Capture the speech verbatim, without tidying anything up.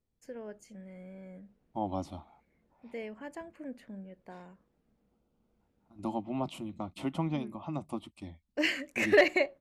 스러워지는. 어, 맞아. 네, 화장품 종류다. 너가 못 맞추니까 결정적인 음. 거 하나 더 줄게. 우리 그래.